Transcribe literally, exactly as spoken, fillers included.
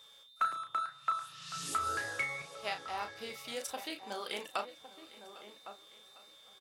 Her er P fire Trafik med en op.